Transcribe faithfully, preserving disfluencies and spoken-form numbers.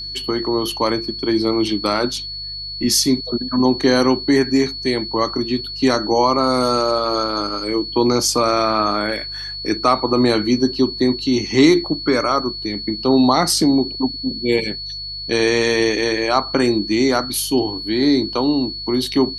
Estou aí com meus quarenta e três anos de idade e sim, também eu não quero perder tempo. Eu acredito que agora eu estou nessa etapa da minha vida que eu tenho que recuperar o tempo. Então, o máximo que eu puder é, é aprender, absorver. Então, por isso que eu